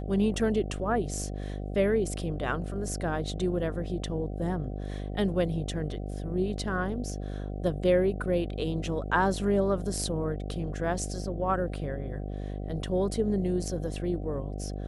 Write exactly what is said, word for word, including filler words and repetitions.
When he turned it twice, fairies came down from the sky to do whatever he told them. And when he turned it three times, the very great angel Azrael of the sword came dressed as a water carrier and told him the news of the three worlds.